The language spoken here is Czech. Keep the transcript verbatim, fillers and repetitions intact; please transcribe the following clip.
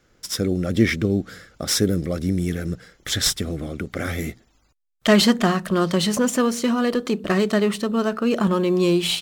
s dcerou Naděždou a synem Vladimírem přestěhoval do Prahy. Takže tak, no, takže jsme se odstěhovali do té Prahy, tady už to bylo takový anonymnější.